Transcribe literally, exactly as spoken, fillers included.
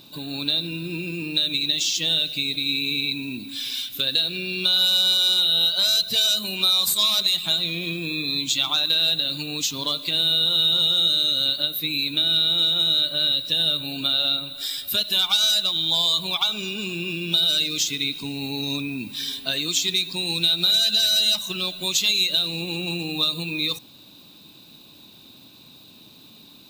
لنكونن من الشاكرين فلما آتاهما صالحا جعلا له شركاء فيما آتاهما فتعالى الله عما يشركون أيشركون ما لا يخلق شيئا وهم يخلقون